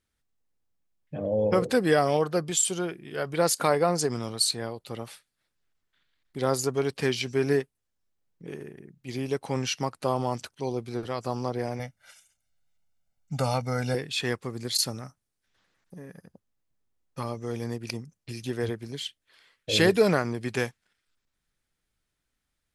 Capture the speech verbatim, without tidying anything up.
Yani Tabii o tabii, yani orada bir sürü, ya biraz kaygan zemin orası ya, o taraf. Biraz da böyle tecrübeli e, biriyle konuşmak daha mantıklı olabilir. Adamlar yani daha böyle şey yapabilir sana. E, Daha böyle ne bileyim bilgi verebilir. Şey de evet. önemli bir de.